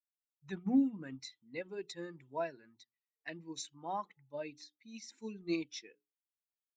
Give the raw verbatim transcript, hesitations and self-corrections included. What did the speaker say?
The movement never turned violent and was marked by its peaceful nature.